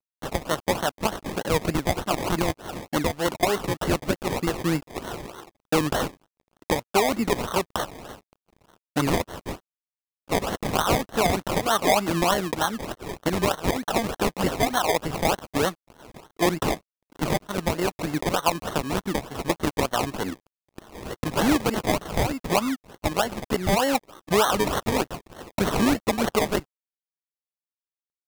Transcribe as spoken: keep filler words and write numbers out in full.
dass das besser passt äh, für die Werksabteilung. Und da wurde aussortiert, weggeschmissen und dort so die Betritt. Und jetzt, das Brause und Trümmerraum im neuen Land, wenn du da reinkommst, geht die Sonne aus, ich sag's dir. Und ich hab dann überlegt, wie die Trümmerraum vermissen, das ist wirklich der Wahnsinn. Und hier, wenn ich dort reinkomme, dann weiß ich genau, wo alles steht. Gefühlt, du musst doch weg.